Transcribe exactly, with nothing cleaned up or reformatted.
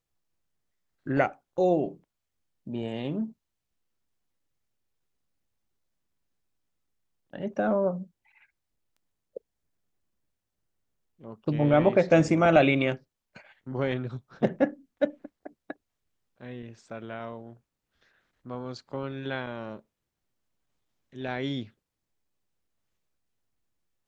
La O. Bien. Ahí está. Ok, Supongamos que está sí. encima de la línea. Bueno. Ahí está la O. Vamos con la, la I.